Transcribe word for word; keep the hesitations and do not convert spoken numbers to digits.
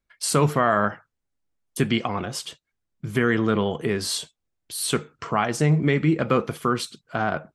So far, to be honest, very little is surprising maybe about the first uh,